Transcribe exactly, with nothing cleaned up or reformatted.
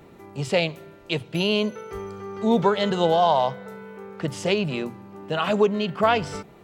He's saying, if being uber into the law could save you, then I wouldn't need Christ.